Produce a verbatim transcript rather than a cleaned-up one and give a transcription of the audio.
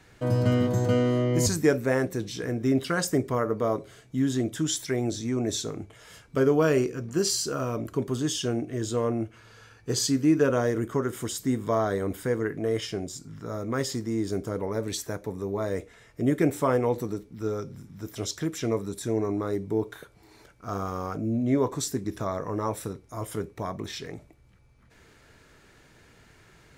This is the advantage and the interesting part about using two strings unison. By the way, this um, composition is on a C D that I recorded for Steve Vai on Favorite Nations. Uh, my C D is entitled Every Step of the Way, and you can find also the, the, the transcription of the tune on my book, uh, New Acoustic Guitar, on Alfred, Alfred Publishing.